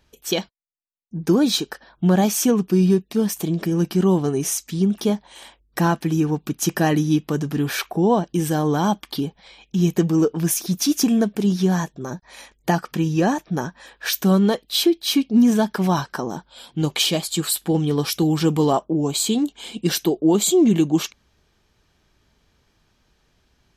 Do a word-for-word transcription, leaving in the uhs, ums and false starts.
Дождик моросил по ее пестренькой лакированной спинке, капли его подтекали ей под брюшко и за лапки, и это было восхитительно приятно, так приятно, что она чуть-чуть не заквакала, но, к счастью, вспомнила, что уже была осень, и что осенью лягушки